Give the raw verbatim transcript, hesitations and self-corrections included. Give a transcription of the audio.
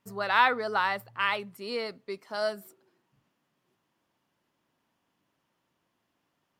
what I realized I did because